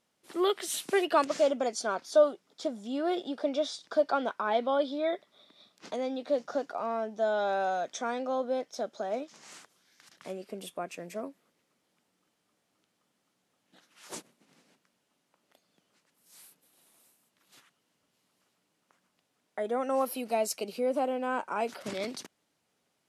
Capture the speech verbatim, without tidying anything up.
looks pretty complicated, but it's not. So to view it, you can just click on the eyeball here, and then you could click on the triangle bit to play, and you can just watch your intro. I don't know if you guys could hear that or not. I couldn't.